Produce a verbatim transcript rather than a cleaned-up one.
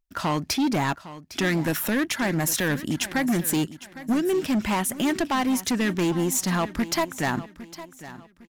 called Tdap, during the third trimester of each pregnancy, women can pass antibodies to their babies to help protect them.